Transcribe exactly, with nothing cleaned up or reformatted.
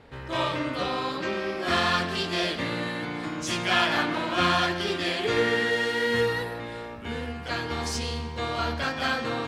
どんどん湧き出る力も湧き出る文化の進歩は肩の